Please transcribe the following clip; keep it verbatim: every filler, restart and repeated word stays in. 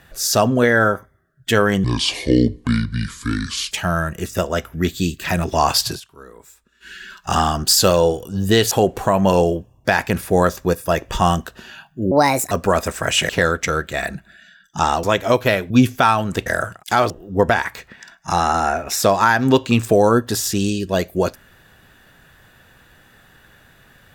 somewhere during this whole baby face turn, it felt like Ricky kind of lost his groove. Um, so this whole promo back and forth with like Punk was a breath of fresh air character again. Uh, like, okay, we found the air. I was, we're back. Uh, so I'm looking forward to see like what